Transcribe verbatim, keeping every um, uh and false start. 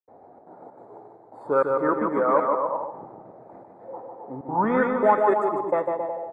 So here we go. Really want this to get